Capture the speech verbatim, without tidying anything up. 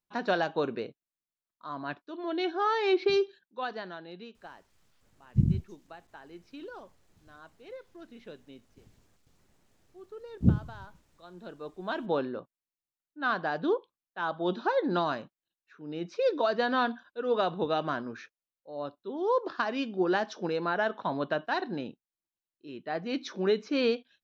হাঁটাচলা করবে। আমার তো মনে হয় সেই গজাননেরই কাজ। বাড়িতে ঢুকবার তালে ছিল, না পেরে প্রতিশোধ নিচ্ছে। পুতুলের বাবা গন্ধর্ব কুমার বলল, না দাদু, তা বোধ হয় নয়। শুনেছি গজানন রোগা ভোগা মানুষ, অত ভারী গোলা ছুঁড়ে মারার ক্ষমতা তার নেই। এটা যে ছুঁড়েছে